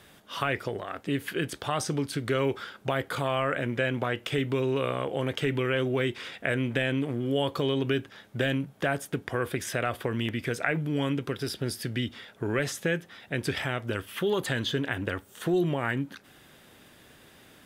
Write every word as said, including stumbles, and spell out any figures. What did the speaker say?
hike a lot. If it's possible to go by car and then by cable uh, on a cable railway and then walk a little bit, then that's the perfect setup for me, because I want the participants to be rested and to have their full attention and their full mind